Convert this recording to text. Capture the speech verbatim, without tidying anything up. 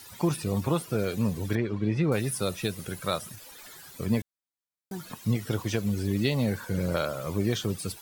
В курсе, он просто, ну, в грязи возиться вообще это прекрасно. В некоторых, в некоторых учебных заведениях э, вывешиваются